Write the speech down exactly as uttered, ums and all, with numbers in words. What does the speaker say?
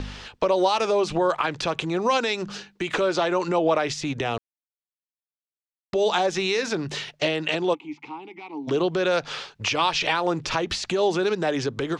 But a lot of those were, I'm tucking and running because I don't know what I see down. As he is, and and and look, he's kind of got a little bit of Josh Allen type skills in him, in that he's a bigger